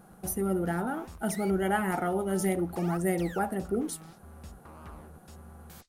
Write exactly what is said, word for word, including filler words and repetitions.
la seva durada es valorarà a raó de zero coma zero quatre punts